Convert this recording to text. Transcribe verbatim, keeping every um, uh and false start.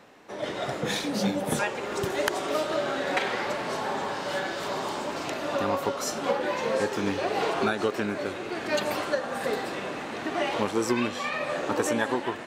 Няма фокус. Ето ни, най-готините. Може да зумнеш, а те са няколко.